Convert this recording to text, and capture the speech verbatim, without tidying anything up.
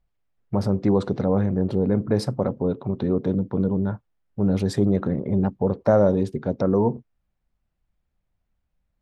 más antiguos que trabajen dentro de la empresa para poder, como te digo, tener, poner una, una reseña en, en la portada de este catálogo.